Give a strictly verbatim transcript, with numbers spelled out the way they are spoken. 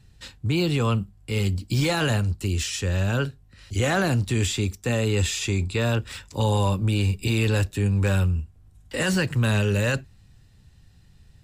bírjon egy jelentéssel, jelentőségteljességgel a mi életünkben. Ezek mellett